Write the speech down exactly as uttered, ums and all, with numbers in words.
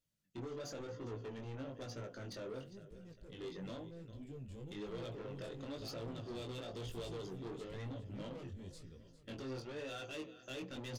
Y vos vas a ver fútbol femenino, vas a la cancha a ver, y le dice no, y le voy a preguntar, ¿conoces a una jugadora, dos jugadores del fútbol femenino? No. Entonces ve, ahí, ahí también